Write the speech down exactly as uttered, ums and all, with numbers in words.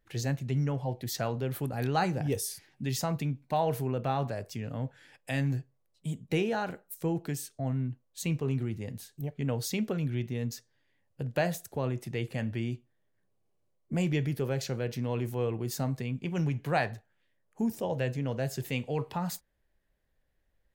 presented, they know how to sell their food. I like that. Yes. There's something powerful about that, you know, and it, they are focused on simple ingredients, yep. you know, simple ingredients at best quality they can be, maybe a bit of extra virgin olive oil with something, even with bread. Who thought that, you know, that's the thing, or pasta.